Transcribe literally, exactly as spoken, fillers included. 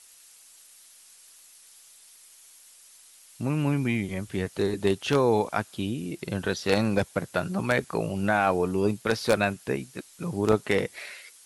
Muy, muy, muy bien, fíjate. De hecho, aquí en recién despertándome con una boluda impresionante y te lo juro que